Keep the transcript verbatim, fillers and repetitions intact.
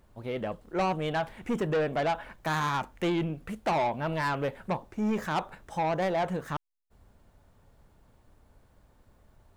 โอเคเดี๋ยวรอบนี้นะพี่จะเดินไปแล้วกราบตีนพี่ต่องามๆเลยบอกพี่ครับพอได้แล้วเถอะครับ